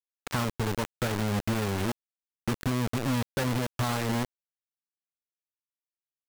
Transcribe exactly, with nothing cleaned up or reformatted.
Council of Australian Jewry, which means that you spend your time